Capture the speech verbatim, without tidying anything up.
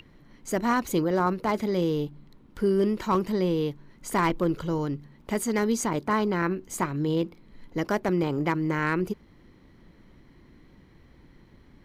สภาพสิ่งแวดล้อมใต้ทะเลพื้นท้องทะเลทรายปนโคลนทัศนวิสัยใต้น้ำสามเมตรแล้วก็ตำแหน่งดำน้ำที่